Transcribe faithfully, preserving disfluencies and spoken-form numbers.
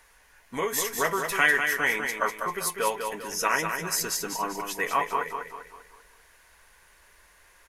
Most rubber-tired trains are purpose-built and designed for the system on which they operate.